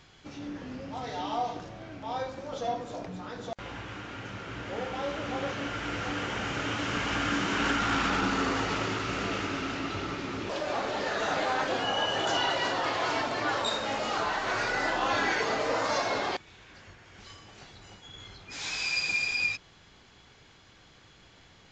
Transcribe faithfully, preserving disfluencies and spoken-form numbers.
啊有，開封上熟散熟，我開封我